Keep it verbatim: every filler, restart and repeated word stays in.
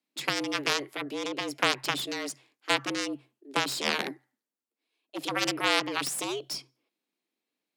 training event for Beauty Biz practitioners happening this year. If you want to grab your seat,